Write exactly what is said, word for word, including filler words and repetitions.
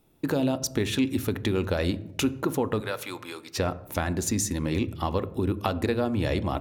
ഈ കാല special ഇഫക്റ്റുകൾക്കായി trick photography ഉപയോഗിച്ച ഫാൻറ്റസി സിനിമയിൽ അവർ ഒരു അഗ്രഗാമിയായി മാറി.